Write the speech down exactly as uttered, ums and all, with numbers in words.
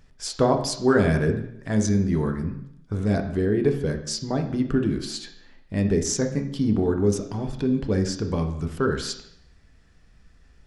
Stops were added, as in the organ, that varied effects might be produced, and a second keyboard was often placed above the first.